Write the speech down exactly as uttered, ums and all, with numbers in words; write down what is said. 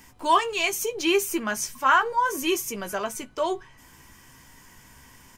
conhecidíssimas, famosíssimas. Ela citou